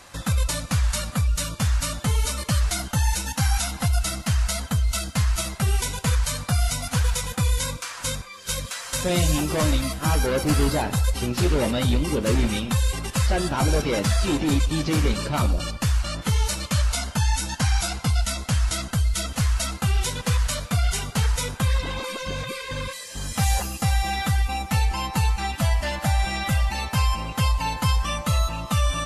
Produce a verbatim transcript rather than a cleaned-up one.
欢迎您光临阿国 D J 站，请记住我们永久的域名三 w 点 g d d j 点 com。